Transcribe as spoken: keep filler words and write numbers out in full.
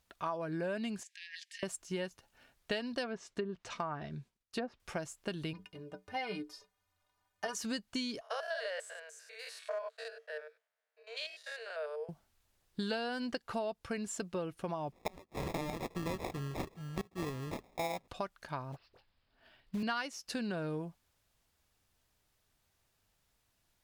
our learning style test yet, then there is still time. Just press the link in the page. As with the other lessons we instructed them, need to know. Learn the core principle from our lessons, videos, or podcast. Nice to know.